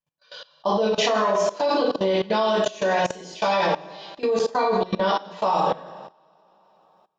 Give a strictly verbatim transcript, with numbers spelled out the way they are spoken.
Although Charles publicly acknowledged her as his child, he was probably not the father.